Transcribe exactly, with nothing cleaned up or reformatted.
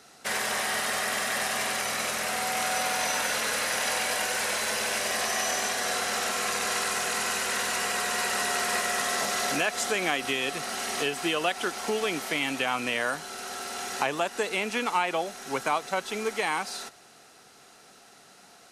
Next thing I did is the electric cooling fan down there. I let the engine idle without touching the gas.